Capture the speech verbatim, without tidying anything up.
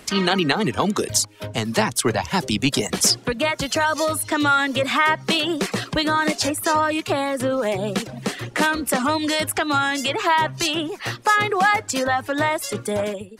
nineteen ninety-nine at HomeGoods. And that's where the happy begins. Forget your troubles, come on, get happy. We're gonna chase all your cares away. Come to HomeGoods, come on, get happy. Find what you love for less today.